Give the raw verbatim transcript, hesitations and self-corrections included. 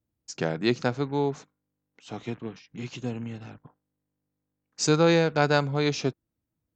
کرد. یک دفعه گفت ساکت باش، یکی داره میاد در بام. صدای قدم‌های شتاب